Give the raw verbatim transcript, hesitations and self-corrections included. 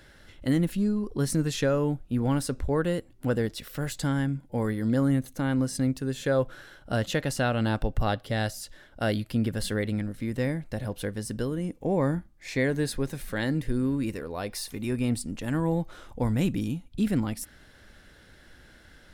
And then if you listen to the show, you want to support it, whether it's your first time or your millionth time listening to the show, uh, check us out on Apple Podcasts. Uh, you can give us a rating and review there. That helps our visibility. Or share this with a friend who either likes video games in general or maybe even likes